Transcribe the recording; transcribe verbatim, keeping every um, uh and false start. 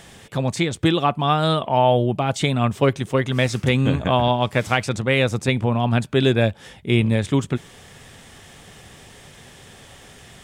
kommer til at spille ret meget, og bare tjener en frygtelig, frygtelig masse penge, og, og kan trække sig tilbage og så tænke på, om han spillede da en uh, slutspil.